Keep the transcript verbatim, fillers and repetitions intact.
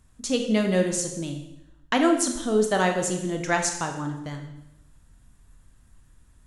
Take no notice of me. I don't suppose that I was even addressed by one of them.